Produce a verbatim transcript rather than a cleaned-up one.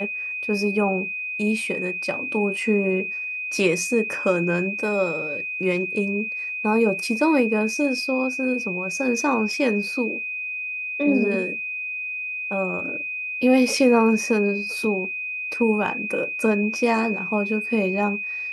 就是用医学的角度去解释可能的原因，然后有其中一个是说是什么肾上腺素，就嗯是呃，因为肾上腺素突然的增加，然后就可以让